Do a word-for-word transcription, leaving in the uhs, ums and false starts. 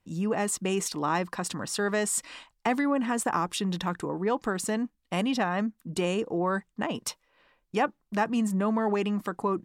U S-based live customer service. Everyone has the option to talk to a real person anytime, day or night. Yep, that means no more waiting for, quote,